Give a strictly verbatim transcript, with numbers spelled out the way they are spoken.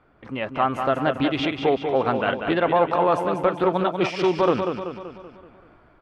Таныстарына берешек болып қалғандар. Петропавл қаласының бір тұрғыны үш жыл бұрын